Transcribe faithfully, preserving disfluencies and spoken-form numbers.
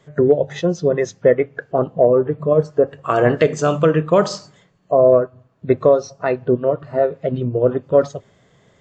two options. One is predict on all records that aren't example records, or because I do not have any more records of